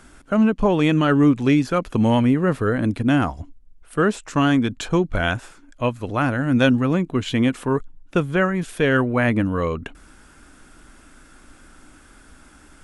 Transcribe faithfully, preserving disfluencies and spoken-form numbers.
From Napoleon, my route leads up the Maumee River and canal, first trying the towpath of the latter and then relinquishing it for the very fair wagon road.